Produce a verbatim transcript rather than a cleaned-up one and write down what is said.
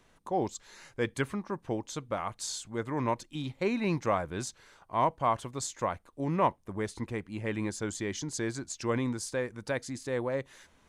Of course, there are different reports about whether or not e-hailing drivers are part of the strike or not. The Western Cape E-Hailing Association says it's joining the, stay, the Taxi Stay Away